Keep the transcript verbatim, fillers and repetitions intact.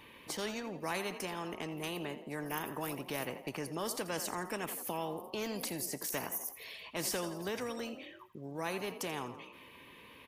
Until you write it down and name it, you're not going to get it, because most of us aren't going to fall into success. And so literally write it down.